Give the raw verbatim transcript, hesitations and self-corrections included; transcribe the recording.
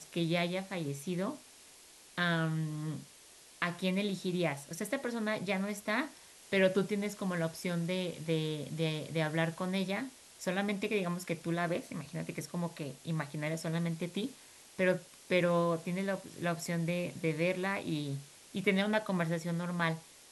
que ya haya fallecido, um, ¿a quién elegirías? O sea, esta persona ya no está, pero tú tienes como la opción de, de, de, de hablar con ella, solamente que digamos que tú la ves, imagínate que es como que imaginaria solamente ti, pero, pero tienes la, la opción de, de verla y, y tener una conversación normal.